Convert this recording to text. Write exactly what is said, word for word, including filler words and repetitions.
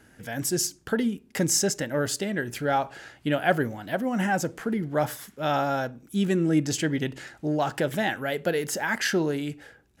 events is pretty consistent or standard throughout, you know, everyone. Everyone has a pretty rough, uh, evenly distributed luck event, right? But it's actually